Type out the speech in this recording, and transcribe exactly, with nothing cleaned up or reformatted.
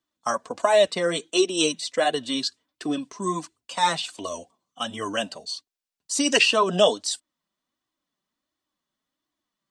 our proprietary eighty-eight strategies to improve cash flow on your rentals. See the show notes